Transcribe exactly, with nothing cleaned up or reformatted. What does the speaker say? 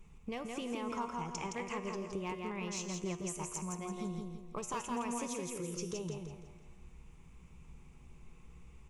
No female coquette ever coveted the admiration of the other sex more than he, or sought more assiduously to gain it.